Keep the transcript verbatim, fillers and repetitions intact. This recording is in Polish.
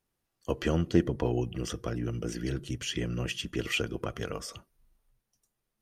"O piątej po południu zapaliłem bez wielkiej przyjemności pierwszego papierosa."